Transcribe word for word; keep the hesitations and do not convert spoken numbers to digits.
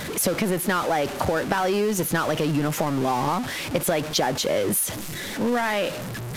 So because it's not like court values, it's not like a uniform law. It's like judges. Right.